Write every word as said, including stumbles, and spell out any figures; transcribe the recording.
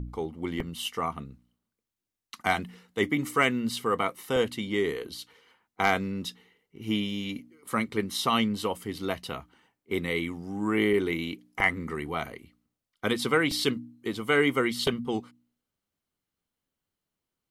called William Strahan. And they've been friends for about thirty years. And he, Franklin, signs off his letter in a really angry way. And it's a very sim- it's a very, very simple